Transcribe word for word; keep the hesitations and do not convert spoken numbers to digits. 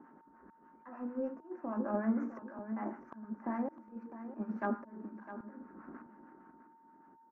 I am waiting for Lawrence to come back from Science City and Shelter Department.